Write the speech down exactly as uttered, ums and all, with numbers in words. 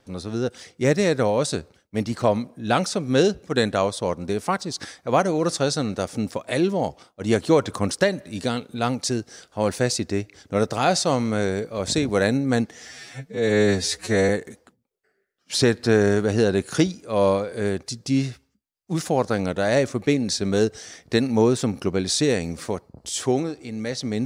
og så videre. Ja, det er det også, men de kom langsomt med på den dagsorden. Det er faktisk, der var det otteogtresserne, der for alvor, og de har gjort det konstant i gang, lang tid, har holdt fast i det. Når det drejer sig om øh, at se, hvordan man øh, skal sætte, øh, hvad hedder det, krig og øh, de, de udfordringer, der er i forbindelse med den måde, som globaliseringen får tvunget en masse mennesker